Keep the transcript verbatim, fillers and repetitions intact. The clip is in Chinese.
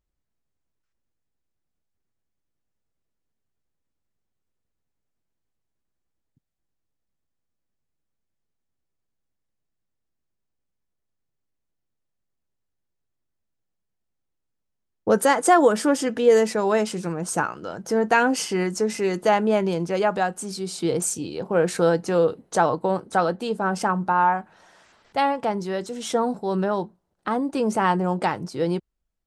我在在我硕士毕业的时候，我也是这么想的，就是当时就是在面临着要不要继续学习，或者说就找个工找个地方上班儿，但是感觉就是生活没有安定下来那种感觉，你